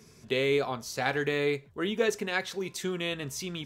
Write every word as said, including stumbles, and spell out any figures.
day on Saturday, where you guys can actually tune in and see me